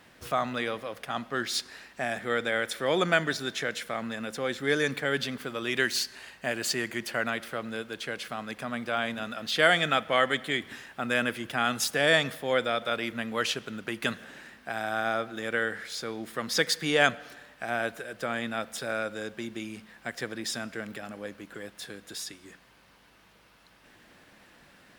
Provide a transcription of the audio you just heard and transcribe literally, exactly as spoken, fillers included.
family of, of campers uh, who are there. It's for all the members of the church family, and it's always really encouraging for the leaders uh, to see a good turnout from the, the church family coming down and, and sharing in that barbecue, and then if you can, staying for that, that evening worship in the Beacon uh, later. So from six p.m. uh, down at uh, the B B Activity Centre in Ganaway, it'd be great to, to see you.